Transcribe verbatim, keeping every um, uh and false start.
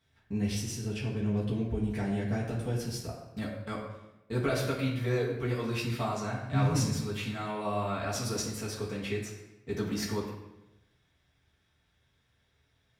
než jsi se začal věnovat tomu podnikání? Jaká je ta tvoje cesta? Jo, jo. Je to právě takový dvě úplně odlišné fáze. Já vlastně jsem začínal, já jsem z vesnice z Kotenčic, je to blízko od